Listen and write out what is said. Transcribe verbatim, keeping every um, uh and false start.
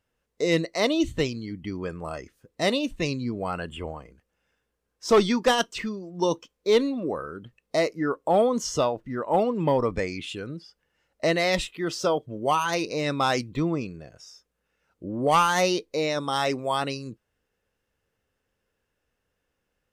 in anything you do in life, anything you want to join. So you got to look inward at your own self, your own motivations, and ask yourself, why am I doing this? Why am I wanting